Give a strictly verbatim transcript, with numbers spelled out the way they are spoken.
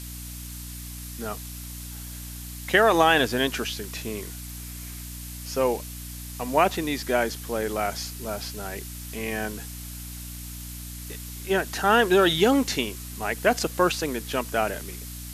No. Carolina is an interesting team. So I'm watching these guys play last last night, and you know, time they're a young team, Mike. That's the first thing that jumped out at me.